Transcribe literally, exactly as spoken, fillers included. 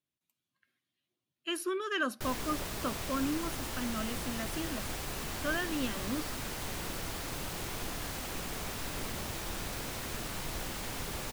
Es uno de los pocos topónimos españoles en las islas, todavía en uso.